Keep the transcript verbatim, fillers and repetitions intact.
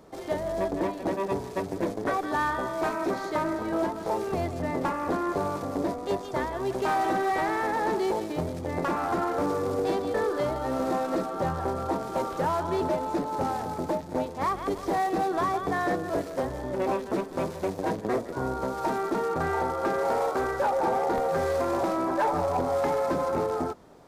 I'd like to show you what you're missing. Each time we get around, it's kissing. If the living room is dark, if dog begins to bark, we have to turn the lights on for good.